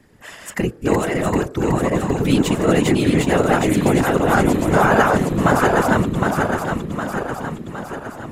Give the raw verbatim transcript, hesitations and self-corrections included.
scrittore, autore, vincitore di libri avrati con la